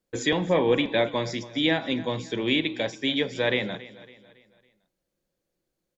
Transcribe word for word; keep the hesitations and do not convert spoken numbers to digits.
Su diversión favorita consistía en construir castillos de arena.